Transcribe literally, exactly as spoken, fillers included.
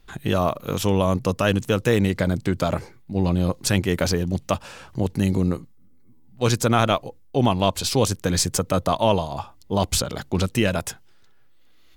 ja sulla on, tota, ei nyt vielä teini-ikäinen tytär, mulla on jo senkin ikäisiä, mutta, mutta niin kuin, voisit sä nähdä oman lapsen, suosittelisit sä tätä alaa lapselle, kun sä tiedät